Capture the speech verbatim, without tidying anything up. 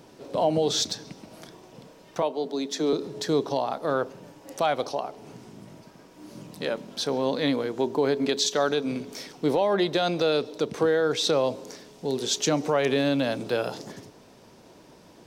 almost probably two, two o'clock or five o'clock. Yeah, so we'll, anyway, we'll go ahead and get started. And we've already done the, the prayer, so we'll just jump right in and uh,